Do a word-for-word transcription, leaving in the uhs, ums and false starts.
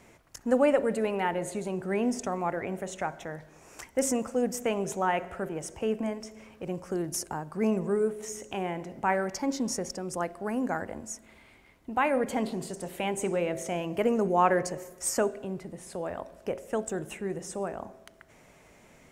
And the way that we're doing that is using green stormwater infrastructure. This includes things like pervious pavement, it includes uh, green roofs, and bioretention systems like rain gardens. And bioretention is just a fancy way of saying getting the water to soak into the soil, get filtered through the soil.